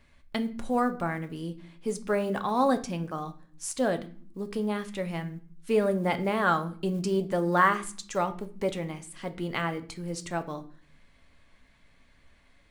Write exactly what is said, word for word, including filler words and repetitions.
And poor Barnaby, his brain all a-tingle, stood looking after him, feeling that now, indeed, the last drop of bitterness had been added to his trouble.